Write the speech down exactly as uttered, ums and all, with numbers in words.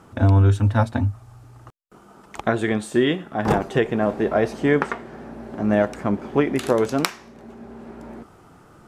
and we'll do some testing. As you can see, I have taken out the ice cubes and they are completely frozen.